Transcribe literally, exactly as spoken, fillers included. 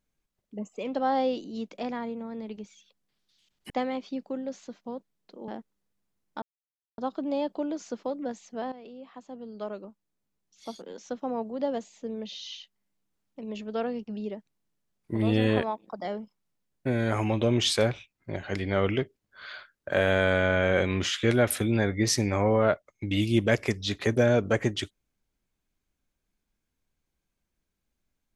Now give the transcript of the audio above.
بس امتى بقى يتقال عليه ان هو نرجسي؟ اجتمع فيه كل الصفات، واعتقد ان هي كل الصفات، بس بقى ايه حسب الدرجة. الصف- الصفة موجودة بس مش مش بدرجة كبيرة. الموضوع صراحة ي- معقد قوي. آه، هو الموضوع مش سهل، يعني خليني اقول لك. آه، المشكله في النرجسي ان هو بيجي باكج كده، باكج